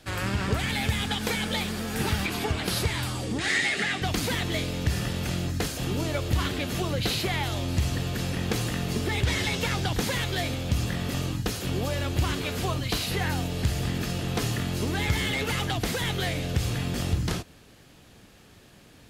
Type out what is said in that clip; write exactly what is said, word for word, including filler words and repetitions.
Rally round the family, pocket full of shells. Rally round the family, with a pocket full of shells. They rally round the family, with a pocket full of shells. They rally round the family.